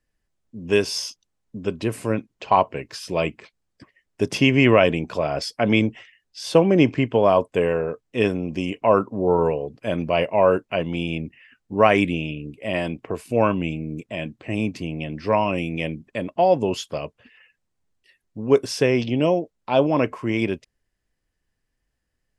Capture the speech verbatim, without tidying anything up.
this, the different topics, like the T V writing class. I mean, so many people out there in the art world, and by art, I mean writing and performing and painting and drawing and, and all those stuff, would say, you know, I want to create a